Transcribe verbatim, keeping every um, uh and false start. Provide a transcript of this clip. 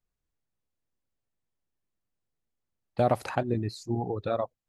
تعرف تحلل السوق وتعرف